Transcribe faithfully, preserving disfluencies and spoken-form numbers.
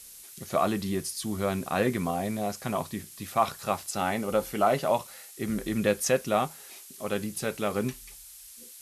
für alle, die jetzt zuhören, allgemein, ja, es kann auch die, die Fachkraft sein oder vielleicht auch eben, eben der Zettler oder die Zettlerin,